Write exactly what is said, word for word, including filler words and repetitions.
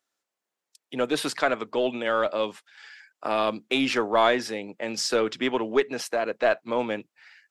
you know, this was kind of a golden era of um, Asia rising. And so to be able to witness that at that moment,